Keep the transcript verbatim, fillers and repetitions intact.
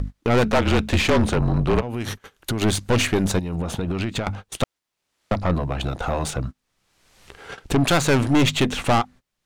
ale także tysiące mundurowych, którzy z poświęceniem własnego życia starają się zapanować nad chaosem. Tymczasem w mieście trwa